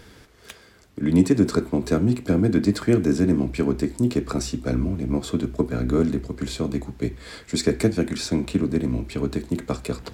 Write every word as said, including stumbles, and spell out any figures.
L'unité de traitement thermique permet de détruire des éléments pyrotechniques et principalement les morceaux de propergol des propulseurs découpés, jusqu'à quatre virgule cinq kilos d'éléments pyrotechniques par carton.